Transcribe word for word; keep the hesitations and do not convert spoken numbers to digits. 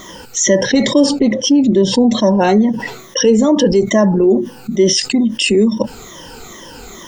Cette rétrospective de son travail présente des tableaux, des sculptures,